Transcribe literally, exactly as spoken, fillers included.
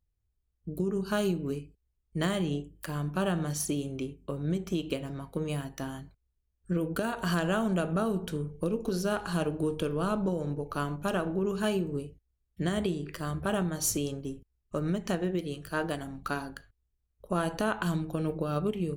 g'oruhairwe nari Kampala Masindi omu miti igana makumi ataano. Ruga aha roundabout orikuza aha ruguuto rwa Bombo Kampala g'oruhairwe nari Kampala Masindi omu mita bibiri nkaaga na mukaaga. Kwata aha mukono gwa buryo